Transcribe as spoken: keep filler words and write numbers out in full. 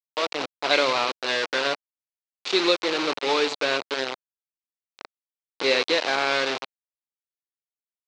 fucking pedo out there, bro. She looking in the boys' bathroom. Yeah, get out of here.